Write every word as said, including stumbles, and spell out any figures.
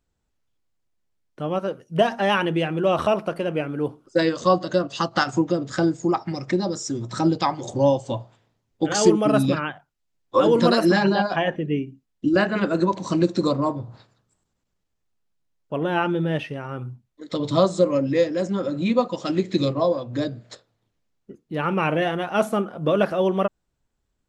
طماطم دقة يعني بيعملوها خلطة كده بيعملوها. زي خلطه كده بتحط على الفول كده، بتخلي الفول احمر كده، بس بتخلي طعمه خرافه. انا اقسم اول مرة بالله. اسمع، اول انت مرة لا اسمع لا عنها في لا حياتي دي. لا، ده انا ابقى اجيبك واخليك تجربها. والله يا عم ماشي يا عم. انت بتهزر ولا ايه؟ لازم ابقى اجيبك واخليك تجربها بجد. يا عم على الرايق، انا اصلا بقول لك اول مرة